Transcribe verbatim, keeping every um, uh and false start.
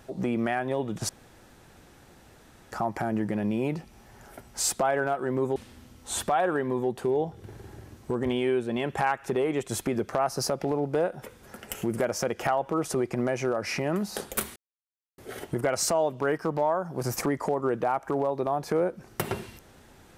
the manual to decide the compound you're going to need. Spider nut removal. Spider removal tool. We're going to use an impact today just to speed the process up a little bit. We've got a set of calipers so we can measure our shims. We've got a solid breaker bar with a three-quarter adapter welded onto it.